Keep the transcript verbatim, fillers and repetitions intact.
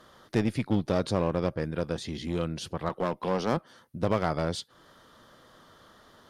Té dificultats a l'hora de prendre decisions, per la qual cosa, de vegades,